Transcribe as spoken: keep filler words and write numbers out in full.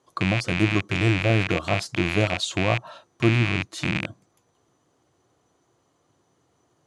commence à développer l'élevage de races de vers à soie polyvoltines.